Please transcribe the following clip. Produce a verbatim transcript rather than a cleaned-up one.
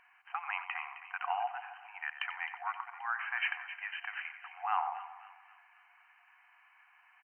Some maintained that all that is needed to make work more efficient is to feed them well.